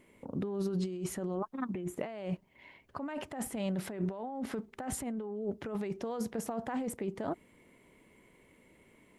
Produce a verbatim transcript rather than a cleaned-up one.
do uso de celulares. É, como é que tá sendo? Foi bom? Foi, tá sendo proveitoso? O pessoal tá respeitando?